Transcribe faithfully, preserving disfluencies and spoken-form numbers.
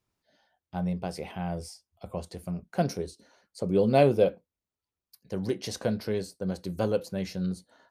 and the impacts it has across different countries. So we all know that the richest countries, the most developed nations,